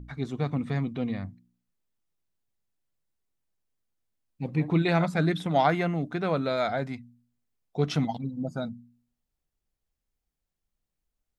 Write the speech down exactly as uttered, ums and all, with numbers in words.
احجز وكده اكون فاهم الدنيا يعني. طب بيكون ليها مثلا لبس معين وكده ولا عادي؟ كوتش معين مثلا؟